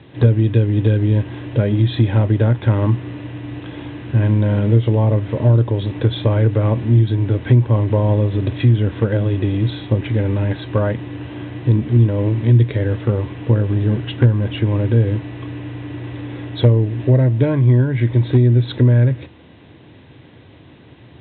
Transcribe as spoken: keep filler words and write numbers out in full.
w w w dot u c hobby dot com, and uh, there's a lot of articles at this site about using the ping pong ball as a diffuser for L E Ds, so that you get a nice bright, in, you know, indicator for whatever your experiments you want to do. So what I've done here, as you can see in this schematic,